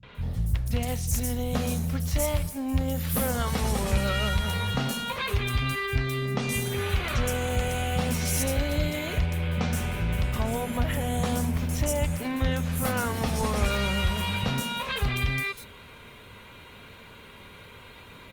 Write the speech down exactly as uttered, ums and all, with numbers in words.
Destiny protecting me from the world. Destiny, hold my hand, protecting me from the world.